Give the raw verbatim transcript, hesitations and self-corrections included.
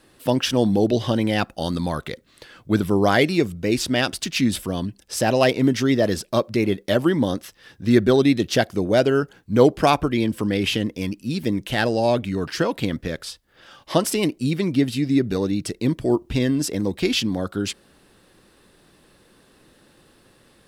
functional mobile hunting app on the market. With a variety of base maps to choose from, satellite imagery that is updated every month, the ability to check the weather, know property information, and even catalog your trail cam pics, HuntStand even gives you the ability to import pins and location markers